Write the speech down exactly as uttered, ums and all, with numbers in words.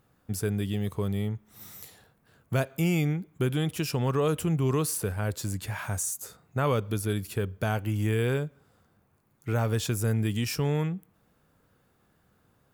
زندگی میکنیم و این بدونید که شما راهتون درسته، هر چیزی که هست. نباید بذارید که بقیه روش زندگیشون